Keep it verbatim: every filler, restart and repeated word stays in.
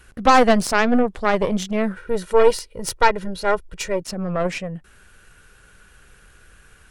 Goodbye then, Simon, replied the engineer, whose voice, in spite of himself, betrayed some emotion.